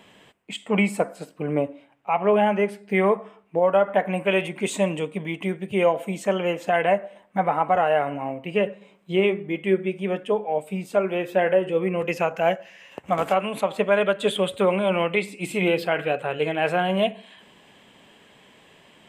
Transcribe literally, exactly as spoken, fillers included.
Study successful में आप लोग यहाँ देख सकते हो बोर्ड ऑफ टेक्निकल एजुकेशन जो कि बी टी यू पी की ऑफिशियल वेबसाइट है, मैं वहाँ पर आया हुआ हूँ। ठीक है, ये बी टी यू पी की बच्चों ऑफिशियल वेबसाइट है। जो भी नोटिस आता है मैं बता दूँ, सबसे पहले बच्चे सोचते होंगे नोटिस इसी वेबसाइट पे आता है, लेकिन ऐसा नहीं है।